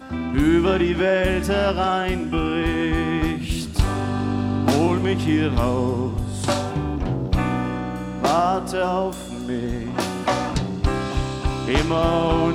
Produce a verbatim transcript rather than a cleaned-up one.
über die Welt hereinbricht. Hol mich hier raus, warte auf mich, immer